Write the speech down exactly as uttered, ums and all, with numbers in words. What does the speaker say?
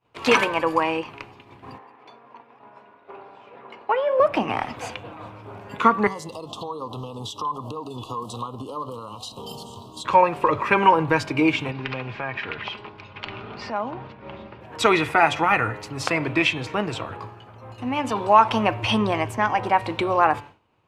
Giving it away. What are you looking at? Carpenter has an editorial demanding stronger building codes in light of the elevator accident. He's calling for a criminal investigation into the manufacturers. So? So he's a fast writer. It's in the same edition as Linda's article. The man's a walking opinion. It's not like you'd have to do a lot of